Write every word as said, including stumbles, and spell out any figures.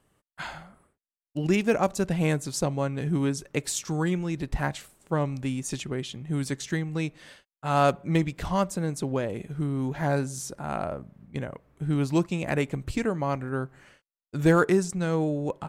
leave it up to the hands of someone who is extremely detached from the situation, who is extremely uh, maybe continents away, who has, uh, you know, who is looking at a computer monitor. There is no uh,